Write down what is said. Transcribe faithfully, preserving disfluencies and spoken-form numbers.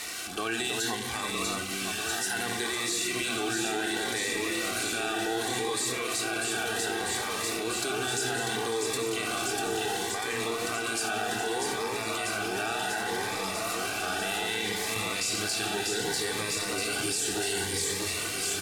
널리 전파하는 사람들이 심히 놀라울 때 그가 모든 것을 잘 알고 못 듣는 사람도 듣게 하고 말 못하는 사람도 듣게 한다. 아멘. 말씀을 제목은 제바다의 예수의